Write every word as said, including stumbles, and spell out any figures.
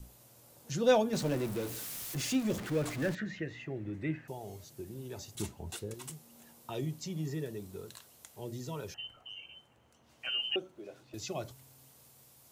Je voudrais revenir sur l'anecdote. Figure-toi qu'une association de défense de l'université française a utilisé l'anecdote en disant la chose que l'association a